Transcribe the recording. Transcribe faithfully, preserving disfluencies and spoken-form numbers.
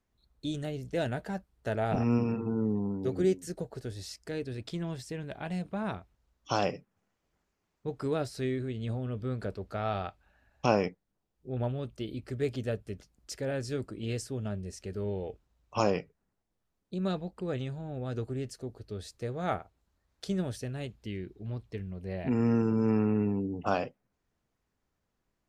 言いなりではなかったうーら、独ん。立国としてしっかりとして機能してるのであれば、はい。僕はそういうふうに日本の文化とかはい。を守っていくべきだって力強く言えそうなんですけど、はい。今僕は日本は独立国としては機能してないっていう思ってるのうーで、ん。はい。